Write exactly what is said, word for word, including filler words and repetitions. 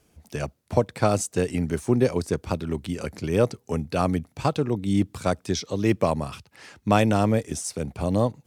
Der Podcast, der Ihnen Befunde aus der Pathologie erklärt und damit Pathologie praktisch erlebbar macht. Mein Name ist Sven Perner